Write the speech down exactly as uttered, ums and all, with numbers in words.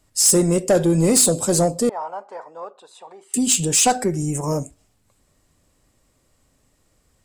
Ces métadonnées sont présentées à l'internaute sur les fiches de chaque livre.